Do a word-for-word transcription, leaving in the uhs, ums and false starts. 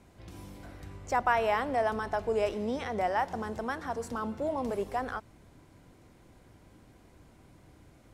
Capaian dalam mata kuliah ini adalah teman-teman harus mampu memberikan